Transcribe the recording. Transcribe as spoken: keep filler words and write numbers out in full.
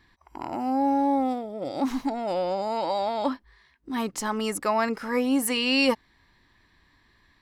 Oh, my tummy's going crazy.